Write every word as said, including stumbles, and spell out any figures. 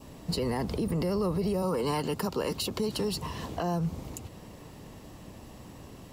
And I even did a little video and added a couple of extra pictures. Um,